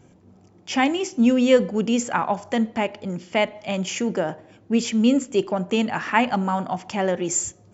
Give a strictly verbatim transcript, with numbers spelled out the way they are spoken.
Chinese New Year goodies are often packed in fat and sugar, which means they contain a high amount of calories.